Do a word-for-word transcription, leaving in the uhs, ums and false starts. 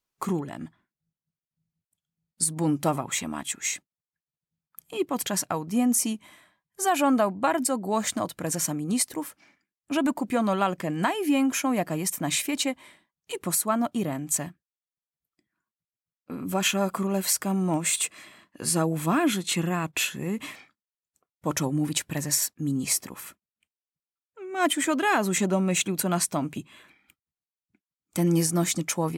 królem. Zbuntował się Maciuś. I podczas audiencji zażądał bardzo głośno od prezesa ministrów, żeby kupiono lalkę największą, jaka jest na świecie, i posłano i ręce. Wasza królewska mość, zauważyć raczy, począł mówić prezes ministrów. Maciuś od razu się domyślił, co nastąpi. Ten nieznośny człowiek